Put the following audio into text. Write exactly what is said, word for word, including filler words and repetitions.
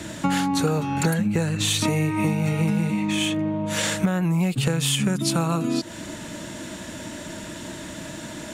تو نگشتیش، من یه کشف تازه